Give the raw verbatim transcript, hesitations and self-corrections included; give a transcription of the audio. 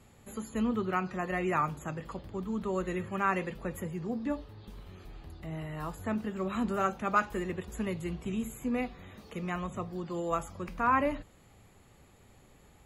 sostenuto durante la gravidanza, perché ho potuto telefonare per qualsiasi dubbio, eh, ho sempre trovato dall'altra parte delle persone gentilissime che mi hanno saputo ascoltare.